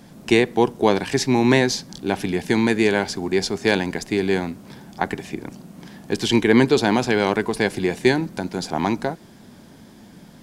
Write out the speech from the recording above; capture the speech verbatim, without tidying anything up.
que por cuadragésimo mes la afiliación media de la Seguridad Social en Castilla y León ha crecido. Estos incrementos además han llevado a récords de afiliación tanto en Salamanca